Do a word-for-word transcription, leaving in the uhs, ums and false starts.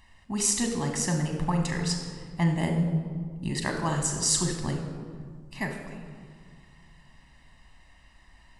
We stood like so many pointers, and then used our glasses swiftly, carefully.